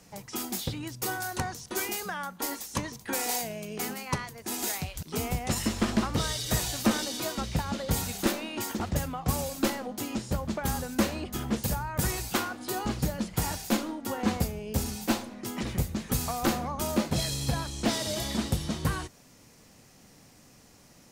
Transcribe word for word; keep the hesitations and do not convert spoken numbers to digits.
She's gonna scream out, this is great. Oh my god, this is great. Yeah, I might mess around and get my college degree. I bet my old man will be so proud of me. I'm sorry, Pops, you'll just have to wait. Oh, yes, I said it. I